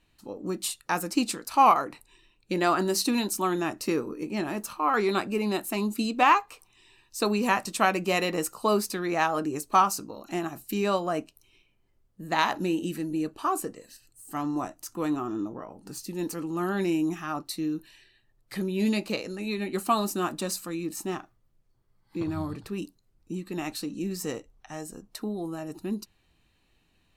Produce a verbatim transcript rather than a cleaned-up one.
which as a teacher, it's hard, you know, and the students learn that too. You know, it's hard. You're not getting that same feedback. So we had to try to get it as close to reality as possible. And I feel like that may even be a positive from what's going on in the world. The students are learning how to communicate. And you know, your phone's not just for you to snap, you know, or to tweet. You can actually use it as a tool that it's meant to.